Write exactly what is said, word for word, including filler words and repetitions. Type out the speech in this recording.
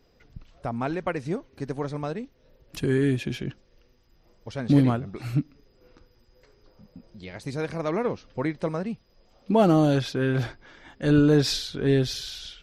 ¿Tan mal le pareció que te fueras al Madrid? Sí, sí, sí. O sea, en serio. Muy mal. ¿Llegasteis a dejar de hablaros por irte al Madrid? Bueno, es... es él es... es...